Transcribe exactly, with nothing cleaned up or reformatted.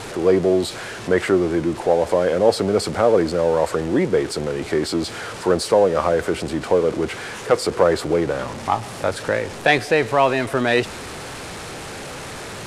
labels, make sure that they do qualify, and also municipalities now are offering rebates in many cases for installing a high-efficiency toilet, which cuts the price way down. Wow, that's great. Thanks, Dave, for all the information.